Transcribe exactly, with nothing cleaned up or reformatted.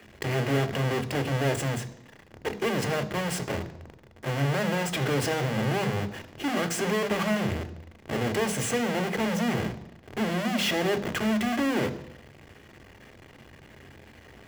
to have the opportunity of taking lessons. It is not possible. And when my master goes out in the morning, he locks the door behind him. And he does the same when he comes in. And we shut up between two doors.